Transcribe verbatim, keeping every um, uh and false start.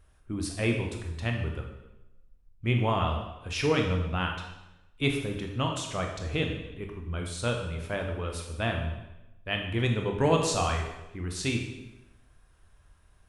who was able to contend with them, meanwhile assuring them that, if they did not strike to him, it would most certainly fare the worse for them. Then, giving them a broadside, he received